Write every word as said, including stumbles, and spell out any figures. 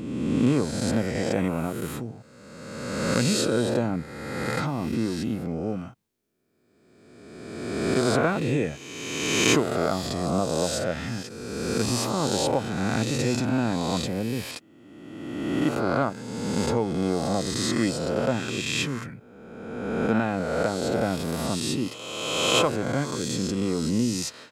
You never hit anyone up before. When he slows down, the car feels even warmer. It was about here, shortly after his mother lost her hat, that his father spotted an agitated man wanting a lift. He pulled up and told Neil not to squeeze into the back with the children. The man bounced about in the front seat, shot it backwards into Neil's knees,